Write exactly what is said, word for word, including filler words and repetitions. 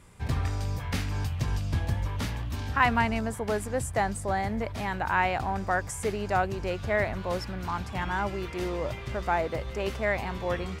Hi, my name is Elizabeth Stensland and I own Bark City Doggy Daycare in Bozeman, Montana. We do provide daycare and boarding